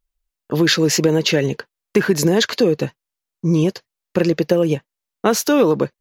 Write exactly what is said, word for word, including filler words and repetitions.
Вышел из себя начальник. «Ты хоть знаешь, кто это?» «Нет», — пролепетала я. «А стоило бы»,